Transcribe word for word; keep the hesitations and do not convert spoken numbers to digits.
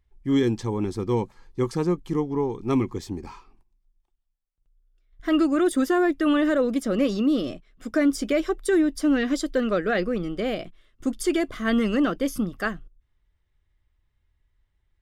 유엔 차원에서도 역사적 기록으로 남을 것입니다. 한국으로 조사활동을 하러 오기 전에 이미 북한 측에 협조 요청을 하셨던 걸로 알고 있는데 북측의 반응은 어땠습니까?